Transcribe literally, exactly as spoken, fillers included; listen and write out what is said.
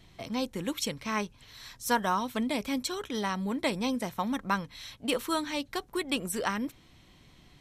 ngay từ lúc triển khai. Do đó, vấn đề then chốt là muốn đẩy nhanh giải phóng mặt bằng, địa phương hay cấp quyết định dự án